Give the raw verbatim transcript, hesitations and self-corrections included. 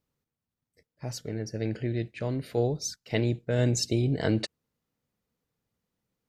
Past winners have included John Force, Kenny Bernstein and